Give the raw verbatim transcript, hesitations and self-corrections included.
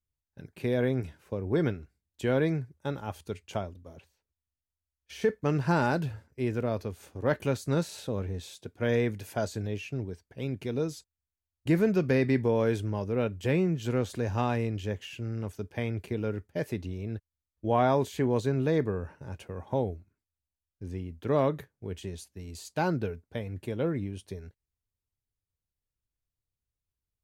and caring for women during and after childbirth. Shipman had, either out of recklessness or his depraved fascination with painkillers, given the baby boy's mother a dangerously high injection of the painkiller pethidine while she was in labor at her home. The drug, which is the standard painkiller used in